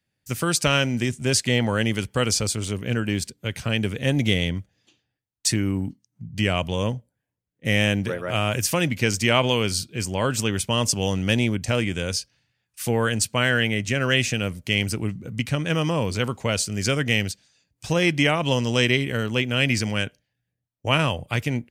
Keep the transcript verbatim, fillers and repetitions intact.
The first time th- this game or any of its predecessors have introduced a kind of end game to Diablo. And right, right. Uh, it's funny because Diablo is is largely responsible, and many would tell you this, for inspiring a generation of games that would become M M Os. EverQuest and these other games played Diablo in the late eight or late nineties and went, wow, I can